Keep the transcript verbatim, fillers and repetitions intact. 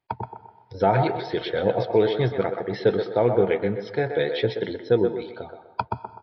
Záhy osiřel a společně s bratry se dostal do regentské péče strýce Ludvíka.